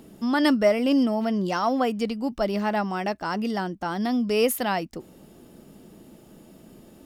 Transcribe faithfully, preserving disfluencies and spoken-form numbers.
ಅಮ್ಮನ ಬೆರಳಿನ್ ನೋವನ್ ಯಾವ್ ವೈದ್ಯರಿಗೂ ಪರಿಹಾರ ಮಾಡಕ್ ಆಗಿಲ್ಲಾಂತ ನಂಗ್ ಬೇಸ್ರ ಆಯ್ತು.